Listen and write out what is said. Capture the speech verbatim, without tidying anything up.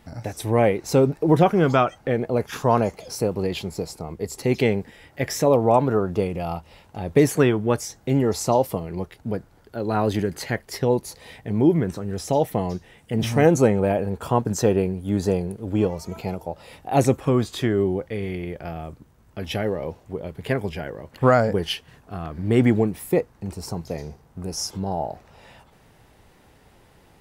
That's right. So we're talking about an electronic stabilization system. It's taking accelerometer data, uh, basically what's in your cell phone, what, what allows you to detect tilts and movements on your cell phone, and mm-hmm. translating that and compensating using wheels, mechanical, as opposed to a, uh, a gyro, a mechanical gyro, right. which uh, maybe wouldn't fit into something this small.